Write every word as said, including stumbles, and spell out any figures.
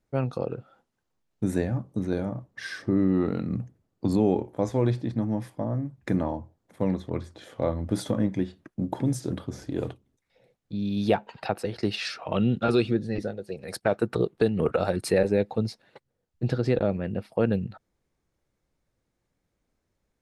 hören gerade. Sehr, sehr schön. So, was wollte ich dich nochmal fragen? Genau, Folgendes wollte ich dich fragen. Bist du eigentlich Kunst interessiert? Ja, tatsächlich schon. Also ich würde nicht sagen, dass ich ein Experte dr- bin oder halt sehr, sehr kunstinteressiert, aber meine Freundin